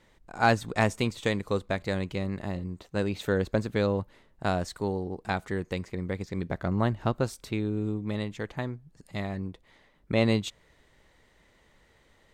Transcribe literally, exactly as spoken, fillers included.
as as things are starting to close back down again, and at least for Spencerville uh, school after Thanksgiving break is going to be back online, help us to manage our time and manage